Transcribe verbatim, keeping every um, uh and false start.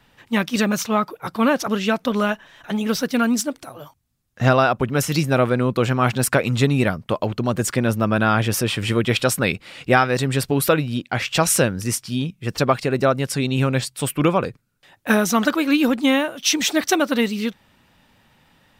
nějaký řemeslo a, a konec a budeš dělat tohle a nikdo se tě na nic neptal. Jo. Hele, a pojďme si říct na rovinu, to, že máš dneska inženýra, to automaticky neznamená, že jsi v životě šťastný. Já věřím, že spousta lidí až časem zjistí, že třeba chtěli dělat něco jiného, než co studovali. E, znám takových lidí hodně, čímž nechceme tady říct, že